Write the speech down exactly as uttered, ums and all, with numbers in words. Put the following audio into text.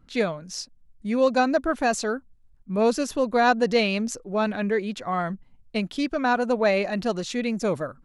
Jones. You will gun the professor. Moses will grab the dames, one under each arm, and keep 'em out of the way until the shooting's over.